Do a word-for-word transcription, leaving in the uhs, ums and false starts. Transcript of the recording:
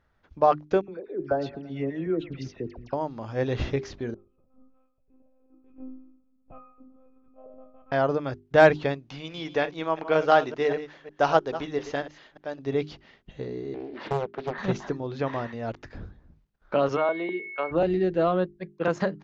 Baktım ben şimdi yeniliyor gibi hissettim, tamam mı? Hele Shakespeare yardım et derken diniden İmam Gazali derim. Daha da bilirsen ben direkt eee, şey yapacağım, teslim olacağım hani artık. Gazali, Gazali ile devam etmek biraz